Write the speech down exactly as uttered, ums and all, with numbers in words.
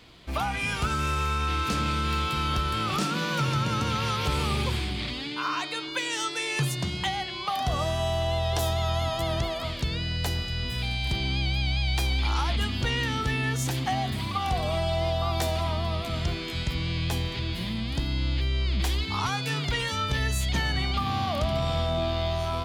For you, I can feel this anymore. I can feel this anymore. I can feel this anymore.